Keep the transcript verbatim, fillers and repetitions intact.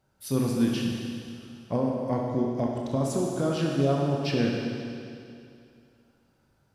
са различни. А, ако, ако това се окаже вярно, че